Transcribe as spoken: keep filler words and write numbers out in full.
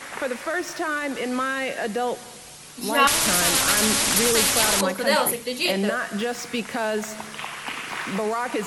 For the first time in my adult lifetime, I'm really proud of my country. And not just because Barack is